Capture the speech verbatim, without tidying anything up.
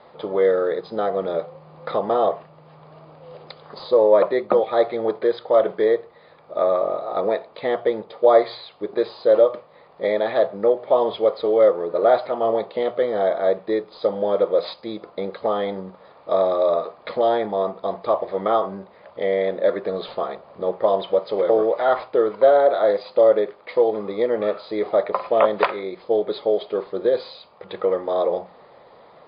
to where it's not going to come out. So I did go hiking with this quite a bit. Uh, I went camping twice with this setup, and I had no problems whatsoever. The last time I went camping, I, I did somewhat of a steep incline uh, climb on, on top of a mountain, and everything was fine. No problems whatsoever. So after that, I started trolling the internet, see if I could find a Phobos holster for this particular model.